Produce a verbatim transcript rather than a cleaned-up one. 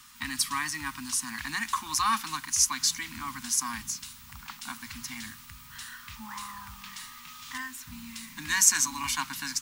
and it's rising up in the center. And then it cools off, and look, it's like streaming over the sides of the container. Wow, that's weird. And this is a little shop of physics.